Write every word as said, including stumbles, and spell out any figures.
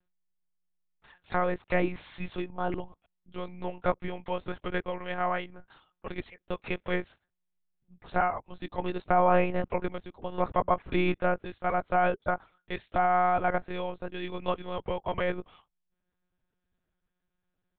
Sabes que ahí sí soy malo. Yo nunca pido un postre después de comerme esa vaina, porque siento que pues, o sea, como estoy comiendo esta vaina, porque me estoy comiendo las papas fritas, está la salsa, está la gaseosa, yo digo, no, yo no me puedo comer